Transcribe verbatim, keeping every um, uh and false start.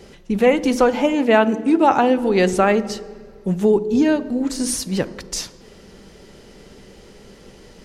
Die Welt, die soll hell werden, überall, wo ihr seid und wo ihr Gutes wirkt.